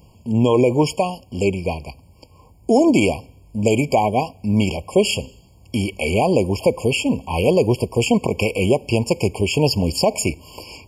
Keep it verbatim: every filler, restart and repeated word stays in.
No le gusta Lady Gaga. Un día, Lady Gaga mira a Christian. Y ella le gusta Christian. A ella le gusta Christian porque ella piensa que Christian es muy sexy.